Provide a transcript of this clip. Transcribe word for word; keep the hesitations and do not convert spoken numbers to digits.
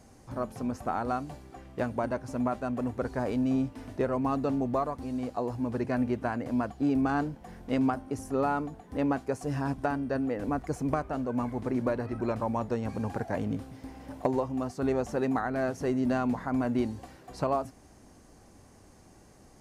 Rabb semesta alam, yang pada kesempatan penuh berkah ini, di Ramadan Mubarak ini, Allah memberikan kita nikmat iman, nikmat Islam, nikmat kesehatan, dan nikmat kesempatan untuk mampu beribadah di bulan Ramadan yang penuh berkah ini. Allahumma sholli wa sallim ala Sayyidina Muhammadin. Salat